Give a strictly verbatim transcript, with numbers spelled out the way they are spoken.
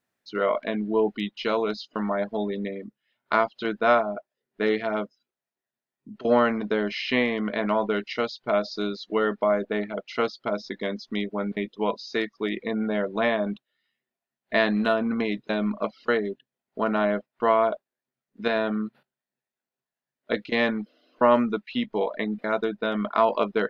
Israel, and will be jealous for my holy name. After that they have borne their shame and all their trespasses, whereby they have trespassed against me when they dwelt safely in their land, and none made them afraid. When I have brought them again from the people, and gathered them out of their